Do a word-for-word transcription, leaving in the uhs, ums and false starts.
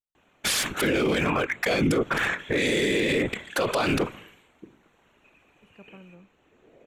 Pero bueno, marcando. Eh, capando. Escapando.